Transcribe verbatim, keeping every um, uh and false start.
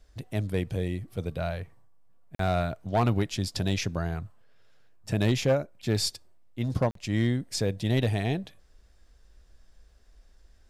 M V P for the day, uh, one of which is Tanisha Brown. Tanisha just impromptu said, "Do you need a hand?"